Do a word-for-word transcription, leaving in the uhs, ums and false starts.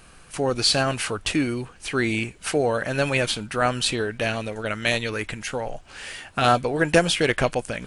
for the sound for two, three, four, and then we have some drums here down that we're going to manually control. Uh, but we're going to demonstrate a couple things.